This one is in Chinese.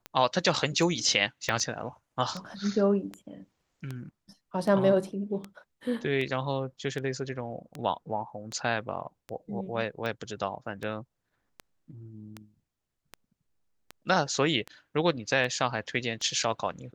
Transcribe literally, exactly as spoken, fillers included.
哦，它叫很久以前，想起来了啊。哦很久以前，嗯，好像没然后有听过。对，然后就是类似这种网网红菜吧，我我我嗯，也我也不知道，反正嗯，那所以如果你在上海推荐吃烧烤，你